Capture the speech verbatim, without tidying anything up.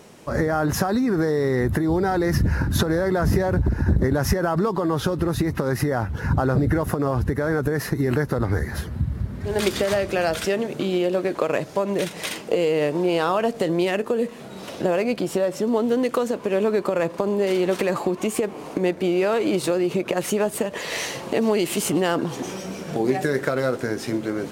Eh, al salir de tribunales, Soledad Glaciar, eh, Glaciar habló con nosotros y esto decía a los micrófonos de Cadena tres y el resto de los medios. Yo emité la declaración y es lo que corresponde, eh, ni ahora hasta el miércoles. La verdad que quisiera decir un montón de cosas, pero es lo que corresponde y es lo que la justicia me pidió y yo dije que así va a ser. Es muy difícil nada más. ¿Pudiste descargarte simplemente?